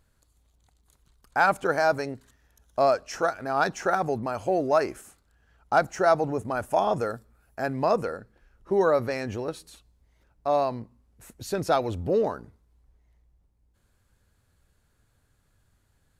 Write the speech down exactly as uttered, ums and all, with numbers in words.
After having, uh, tra now I traveled my whole life. I've traveled with my father and mother, who are evangelists, um, since I was born.